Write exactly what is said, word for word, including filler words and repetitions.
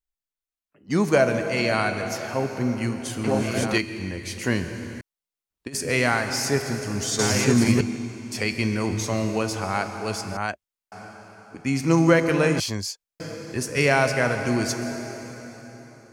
You've got an A I that's helping you to predict the next trend. This A I is sifting through social media, taking notes on what's hot, what's not. With these new regulations, this A I's got to do its